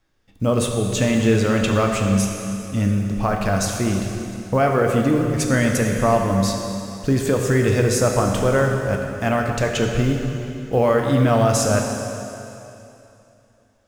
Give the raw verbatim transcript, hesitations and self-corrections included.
noticeable changes or interruptions in the podcast feed. However, if you do experience any problems, please feel free to hit us up on Twitter at Anarchitecture P or email us at